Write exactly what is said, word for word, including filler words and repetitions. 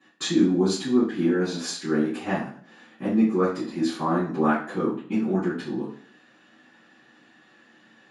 Two was to appear as a stray cat, and neglected his fine black coat in order to look